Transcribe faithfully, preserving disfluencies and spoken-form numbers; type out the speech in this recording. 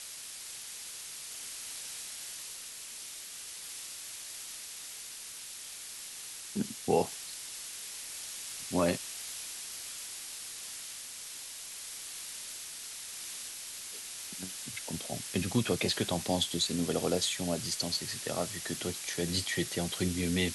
Bon, ouais. Je comprends. Et du coup, toi, qu'est-ce que tu en penses de ces nouvelles relations à distance et cetera? Vu que toi, tu as dit, tu étais entre guillemets